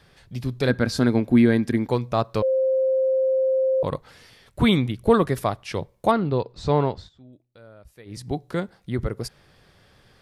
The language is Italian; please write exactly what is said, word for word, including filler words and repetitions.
di tutte le persone con cui io entro in contatto. Quindi quello che faccio quando sono su uh, Facebook, io per questo